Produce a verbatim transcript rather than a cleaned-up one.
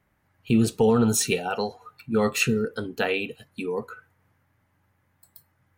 He was born in Seattle, Yorkshire and died at York.